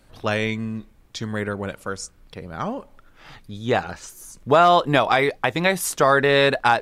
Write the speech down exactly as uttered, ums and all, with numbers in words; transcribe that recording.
playing Tomb Raider when it first came out? Yes. Well, no, I, I think I started at